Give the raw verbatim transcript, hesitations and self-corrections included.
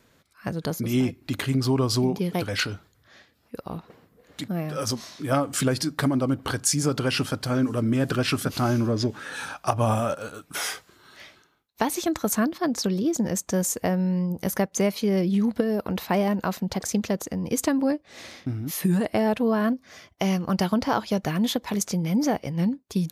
Also das nee, ist halt die kriegen so oder so direkt. Dresche. Ja. Die, naja. Also ja, vielleicht kann man damit präziser Dresche verteilen oder mehr Dresche verteilen oder so. Aber äh, was ich interessant fand zu lesen, ist, dass ähm, es gab sehr viel Jubel und Feiern auf dem Taksimplatz in Istanbul mhm. für Erdogan ähm, und darunter auch jordanische PalästinenserInnen, die